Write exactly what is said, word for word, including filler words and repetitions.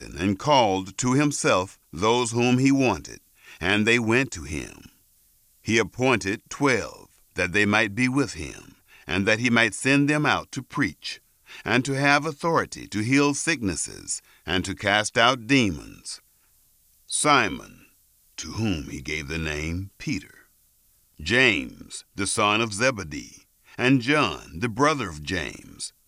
and called to himself those whom he wanted, and they went to him. He appointed twelve, that they might be with him, and that he might send them out to preach, and to have authority to heal sicknesses, and to cast out demons. Simon, to whom he gave the name Peter, James, the son of Zebedee, and John, the brother of James,